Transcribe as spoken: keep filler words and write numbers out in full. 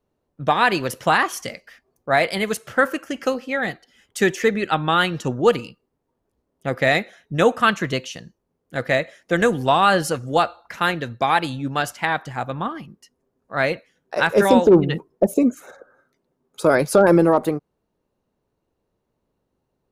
body was plastic, right? And it was perfectly coherent to attribute a mind to Woody, okay? No contradiction, okay? There are no laws of what kind of body you must have to have a mind, right? After I, I all, think the, you know, I think, sorry, sorry, I'm interrupting.